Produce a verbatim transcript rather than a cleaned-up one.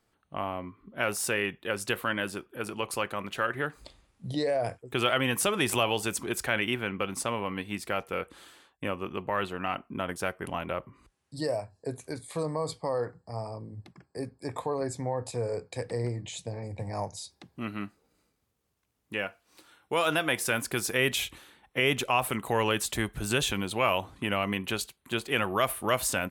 um, as say as different as it as it looks like on the chart here? Yeah, because I mean, in some of these levels, it's it's kind of even, but in some of them, he's got the, you know, the, the bars are not not exactly lined up. Yeah, it's it, for the most part, um, it it correlates more to to age than anything else. Mm-hmm. Yeah, well, and that makes sense because age age often correlates to position as well. You know, I mean, just just in a rough rough sense.